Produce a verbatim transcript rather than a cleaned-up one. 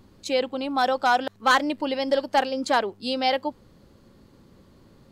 చేరుకుని మరో కారులో వారిని పులివెందులకు తరలించారు। ఈ మేరకు